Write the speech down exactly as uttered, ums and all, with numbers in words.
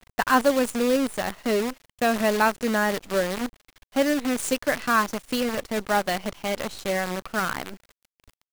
The other was Louisa, who, though her love denied it room, hid in her secret heart a fear that her brother had had a share in the crime.